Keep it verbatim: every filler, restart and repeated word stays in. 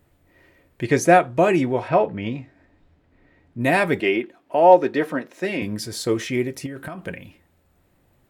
Because that buddy will help me navigate all the different things associated to your company.